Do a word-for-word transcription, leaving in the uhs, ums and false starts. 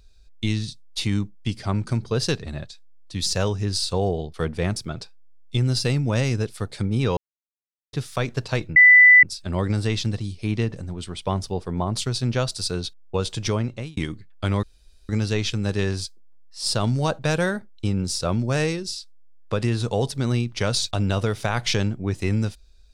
is to become complicit in it, to sell his soul for advancement. In the same way that for Camille, to fight the Titans, an organization that he hated and that was responsible for monstrous injustices, was to join Ayug, an organization that is somewhat better in some ways, but is ultimately just another faction within the